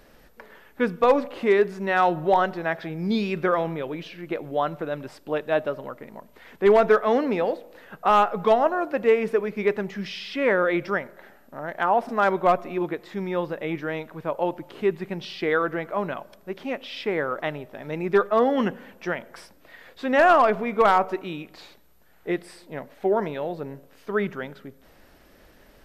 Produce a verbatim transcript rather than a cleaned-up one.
Because both kids now want and actually need their own meal. We used to get one for them to split. That doesn't work anymore. They want their own meals. Uh, gone are the days that we could get them to share a drink. All right, Alice and I would go out to eat. We'll get two meals and a drink without, oh, the kids can share a drink. Oh, no. They can't share anything. They need their own drinks. So now if we go out to eat, it's, you know, four meals and three drinks. We